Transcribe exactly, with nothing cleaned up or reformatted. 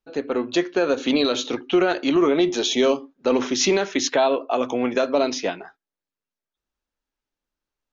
Té per objecte definir l'estructura i l'organització de l'Oficina Fiscal a la Comunitat Valenciana.